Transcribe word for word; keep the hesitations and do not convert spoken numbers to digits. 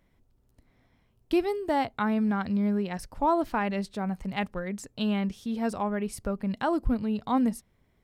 Given that I am not nearly as qualified as Jonathan Edwards, and he has already spoken eloquently on this,